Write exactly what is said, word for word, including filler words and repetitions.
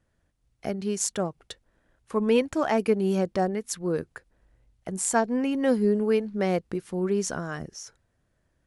And he stopped, for mental agony had done its work, and suddenly Nahum went mad before his eyes.